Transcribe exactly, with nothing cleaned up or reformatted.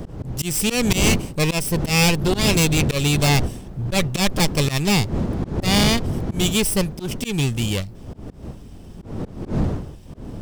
जिसले में रसदार दुहाने दी डली दा बड्डा टक लैना तां मिगी संतुष्टि मिलदी है।